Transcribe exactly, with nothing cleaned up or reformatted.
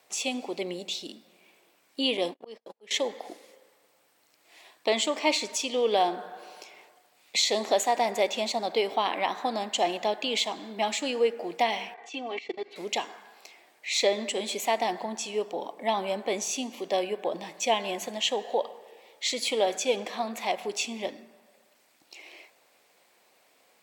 千古的谜题，艺人为何会受苦？本书开始记录了神和撒旦在天上的对话，然后呢转移到地上，描述一位古代敬畏神的族长。神准许撒旦攻击约伯，让原本幸福的约伯呢接二连三的受祸，失去了健康、财富、亲人。